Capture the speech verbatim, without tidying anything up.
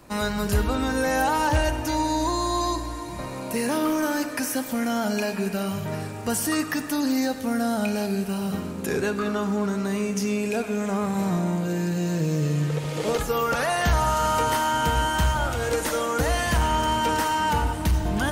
मैनू जब मिलया है तू तेरा होना एक सपना लगदा, बस एक तू ही अपना लगदा, तेरे बिना हुण नहीं जी लगना वे। ओ सोने